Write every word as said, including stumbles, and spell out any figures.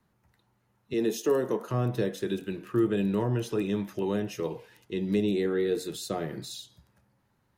In historical context, it has been proven enormously influential in many areas of science.